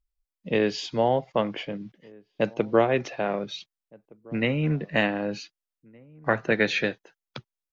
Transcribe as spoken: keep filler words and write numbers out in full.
is small function at the bride's house named as Arthagashith.